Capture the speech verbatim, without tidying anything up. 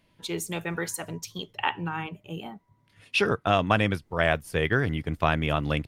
which is November seventeenth at nine a.m. Sure. Uh, my name is Brad Sager, and you can find me on LinkedIn